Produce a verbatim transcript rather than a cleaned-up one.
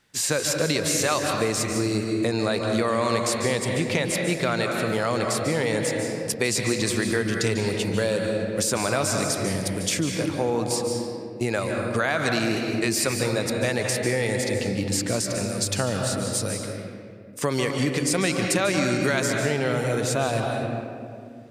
study of self, basically, and like your own experience. If you can't speak on it from your own experience, it's basically just regurgitating what you read or someone else's experience. But truth that holds, you know, gravity is something that's been experienced and can be discussed in those terms. So it's like, from your, you can, somebody can tell you grass is greener on the other side,